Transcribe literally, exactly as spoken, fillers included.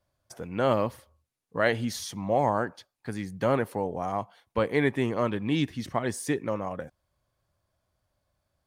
enough, right? He's smart because he's done it for a while, but anything underneath, he's probably sitting on all that.